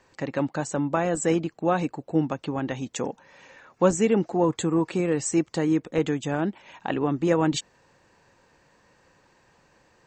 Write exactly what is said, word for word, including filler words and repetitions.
katika mkasa mbaya zaidi kuwahi kukumba kiwanda hicho. Waziri Mkuu wa Uturuki Recep Tayyip Erdogan aliwaambia waandishi